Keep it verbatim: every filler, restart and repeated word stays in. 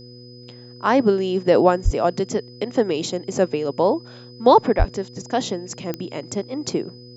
I believe that once the audited information is available, more productive discussions can be entered into.